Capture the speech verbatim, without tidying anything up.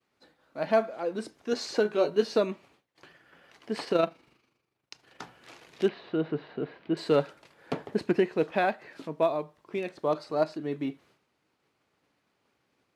I have I, this this uh, got this um this uh this uh, this uh, this uh this particular pack about a Kleenex box lasted maybe